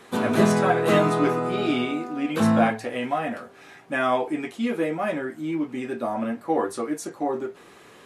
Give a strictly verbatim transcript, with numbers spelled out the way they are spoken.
And this time it ends with E, leading us back to A minor. Now, in the key of A minor, E would be the dominant chord, so it's the chord that